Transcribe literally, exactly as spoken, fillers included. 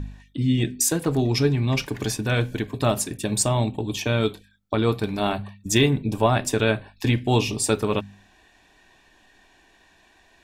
И с этого уже немножко проседают по репутации, тем самым получают полеты на день, два, три позже с этого.